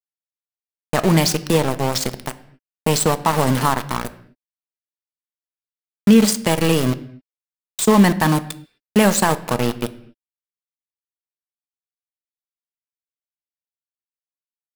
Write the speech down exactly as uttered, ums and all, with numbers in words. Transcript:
Ja unesi kielovuos, että ei sua pahoin hartailla. Nils Berlin, suomentanut Leo Saukkoriipi.